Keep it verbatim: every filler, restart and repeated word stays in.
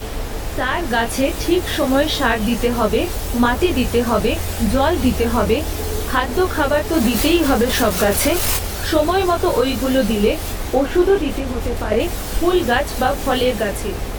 তার গাছে ঠিক সময়ে সার দিতে হবে, মাটি দিতে হবে, জল দিতে হবে, খাদ্য খাবার তো দিতেই হবে সব গাছে। সময় মতো ওইগুলো দিলে ওষুধও দিতে হতে পারে ফুল গাছ বা ফলের গাছে।